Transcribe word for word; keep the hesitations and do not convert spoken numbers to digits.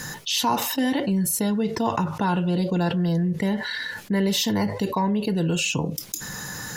Schaffer in seguito apparve regolarmente nelle scenette comiche dello show.